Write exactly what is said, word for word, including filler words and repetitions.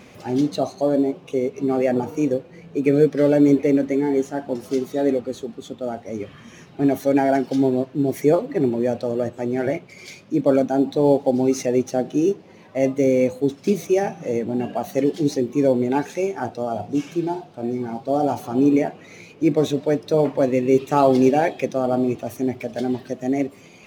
Hay muchos jóvenes que no habían nacido y que muy probablemente no tengan esa conciencia de lo que supuso todo aquello. Bueno, fue una gran conmoción que nos movió a todos los españoles y por lo tanto, como hoy se ha dicho aquí, es de justicia, eh, bueno, para hacer un sentido homenaje a todas las víctimas, también a todas las familias y por supuesto, pues desde esta unidad que todas las administraciones que tenemos que tener